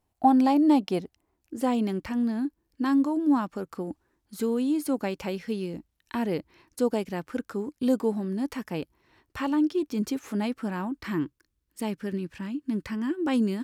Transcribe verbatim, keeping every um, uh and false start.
online नागिर, जाय नोंथांनो नांगौ मुवाफोरखौ जयै जगायथाय होयो आरो जगायग्राफोरखौ लोगो हमनो थाखाय फालांगि दिन्थिफुनायफोराव थां, जायफोरनिफ्राय नोंथाङा बायनो